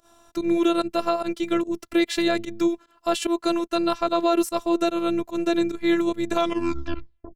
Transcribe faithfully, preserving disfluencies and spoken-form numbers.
ಹತ್ತು ನೂರರಂತಹ ಅಂಕಿಗಳು ಉತ್ಪ್ರೇಕ್ಷೆಯಾಗಿದ್ದು, ಅಶೋಕನು ತನ್ನ ಹಲವಾರು ಸಹೋದರರನ್ನು ಕೊಂದನೆಂದು ಹೇಳುವ ವಿಧಾನವಿದೆ.